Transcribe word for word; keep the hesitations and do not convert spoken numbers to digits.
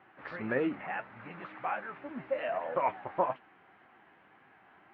Mate. Half giga spider from hell.